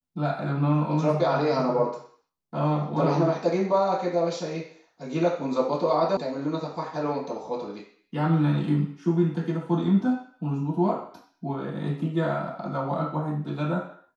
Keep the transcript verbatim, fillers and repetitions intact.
لا البنانه اونرز. نتربي عليها انا برضه. اه طب وانا احنا برضه. محتاجين بقى كده يا باشا ايه، اجي لك ونظبطه قعده وتعمل لنا طبخه حلوه من طبخاتك دي. يا عم يعني ايه، شوف انت كده فاضي امتى ونظبط وقت وتيجي ادوقك واحد غدا